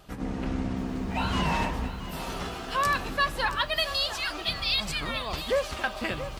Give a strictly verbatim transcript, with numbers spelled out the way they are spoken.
Hurry up, Professor! I'm gonna need you in the engine room! Yes, Captain!